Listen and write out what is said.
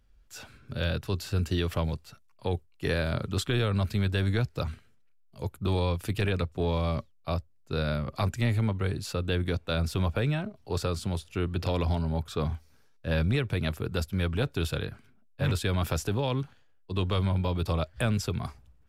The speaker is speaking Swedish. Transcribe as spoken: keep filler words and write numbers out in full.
eh, tjugohundratio och framåt. Och eh, då skulle jag göra någonting med David Guetta. Och då fick jag reda på att eh, antingen kan man pröjsa David Guetta en summa pengar och sen så måste du betala honom också eh, mer pengar för desto mer biljetter du säljer. Mm. Eller så gör man festival och då behöver man bara betala en summa.